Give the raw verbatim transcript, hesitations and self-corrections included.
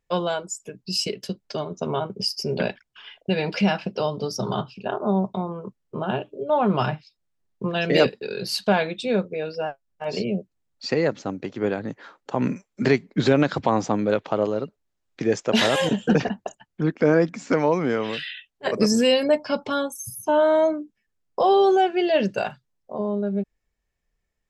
olan işte bir şey tuttuğun zaman üstünde ne bileyim kıyafet olduğu zaman filan o, onlar normal. Bunların Şey yap, bir e, süper gücü yok, bir özelliği yok. şey yapsam peki böyle hani tam direkt üzerine kapansam böyle paraların bir deste para sürüklenerek gitsem olmuyor mu? Ha, O da üzerine kapansan o olabilirdi. O olabilir.